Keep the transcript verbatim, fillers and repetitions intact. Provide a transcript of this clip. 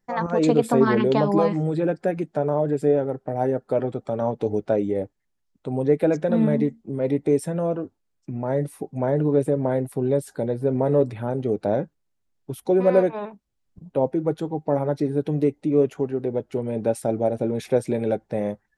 है ना, हाँ ये पूछे तो कि सही तुम्हारा बोले हो। क्या हुआ मतलब है। मुझे लगता है कि तनाव, जैसे अगर पढ़ाई आप कर रहे हो तो तनाव तो होता ही है। तो मुझे क्या लगता है ना, हम्म। मेडि मेडिटेशन और माइंड माइंड को कैसे माइंडफुलनेस करने से मन और ध्यान जो होता है उसको भी मतलब एक हम्म। टॉपिक बच्चों को पढ़ाना चाहिए। जैसे तुम देखती हो छोटे छोटे बच्चों में दस साल बारह साल में स्ट्रेस लेने लगते हैं।